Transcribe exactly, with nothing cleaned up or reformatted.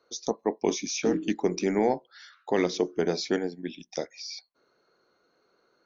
esta proposición y continuó con las operaciones militares.